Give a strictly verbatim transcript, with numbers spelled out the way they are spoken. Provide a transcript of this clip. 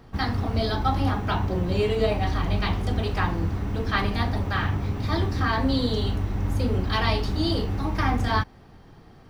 การคอมเมนต์แล้วก็พยายามปรับปรุงเรื่อยๆนะคะในการที่จะบริการลูกค้าในด้านต่างๆถ้าลูกค้ามีสิ่งอะไรที่ต้องการจะ